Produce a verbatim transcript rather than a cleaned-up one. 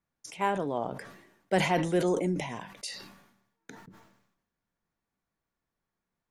catalog, but had little impact.